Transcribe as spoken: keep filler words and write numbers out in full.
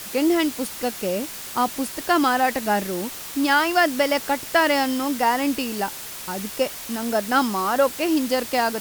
Second hand ಪುಸ್ತಕಕ್ಕೆ ಆ ಪುಸ್ತಕ ಮಾರಾಟಗಾರರು ನ್ಯಾಯವಾದ್ ಬೆಲೆ ಕಟ್ತಾರೆ ಅನ್ನೋ ಗ್ಯಾರಂಟಿ ಇಲ್ಲ, ಅದ್ಕೆ ನಂಗದ್ನ ಮಾರೋಕೇ ಹಿಂಜರ್ಕೆ ಆಗತ್ತೆ.